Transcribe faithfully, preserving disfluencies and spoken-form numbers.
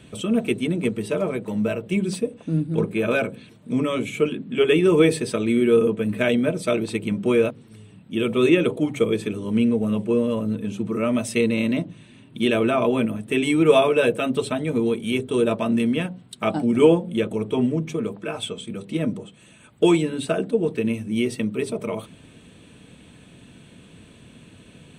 Personas que tienen que empezar a reconvertirse, uh-huh. porque, a ver, uno yo lo leí dos veces al libro de Oppenheimer, Sálvese quien pueda, y el otro día lo escucho a veces los domingos cuando puedo en, en su programa C N N, y él hablaba, bueno, este libro habla de tantos años y esto de la pandemia apuró y acortó mucho los plazos y los tiempos. Hoy en Salto vos tenés diez empresas trabajando.